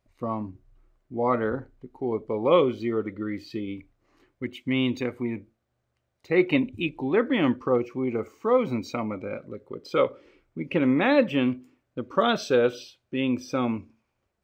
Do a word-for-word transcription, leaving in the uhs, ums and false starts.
from water to cool it below zero degrees C, which means if we had taken equilibrium approach, we'd have frozen some of that liquid. So we can imagine the process being some